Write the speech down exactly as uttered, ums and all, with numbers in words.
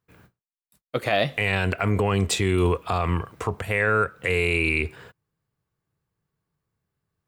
Okay. And I'm going to um, prepare a